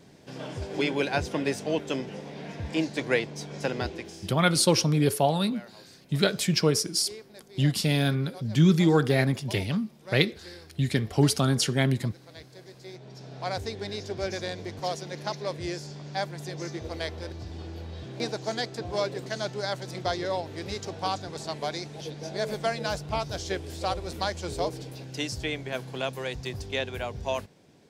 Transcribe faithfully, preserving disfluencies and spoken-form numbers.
We will, as from this autumn, integrate telematics. Don't have a social media following? You've got two choices. You can do the organic game, right? You can post on Instagram, you can... But I think we need to build it in because in a couple of years, everything will be connected. In the connected world, you cannot do everything by your own. You need to partner with somebody. We have a very nice partnership started with Microsoft. T-Stream, we have collaborated together with our partners.